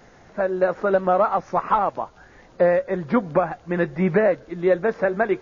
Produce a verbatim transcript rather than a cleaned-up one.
فلما رأى الصحابة الجبة من الديباج اللي يلبسها الملك